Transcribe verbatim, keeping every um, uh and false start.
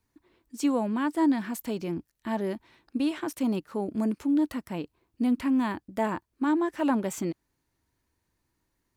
जिउआव मा जानो हास्थायदों आरो बे हास्थायनायखौ मोनफुंनो थाखाय नोंथाङा दा मा मा खालामगासिनो?